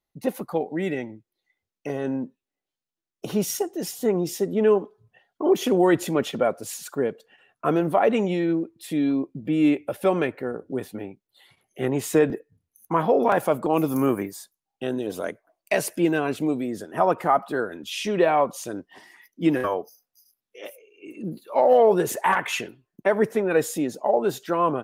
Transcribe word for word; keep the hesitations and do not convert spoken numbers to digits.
difficult reading. And he said this thing. He said, you know, I don't want you to worry too much about the script. I'm inviting you to be a filmmaker with me. And he said, my whole life I've gone to the movies, and there's like espionage movies and helicopter and shootouts and, you know, all this action. Everything that I see is all this drama.